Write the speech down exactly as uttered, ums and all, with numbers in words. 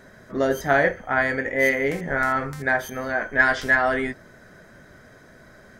Blood type, I am an A. Um, national nationality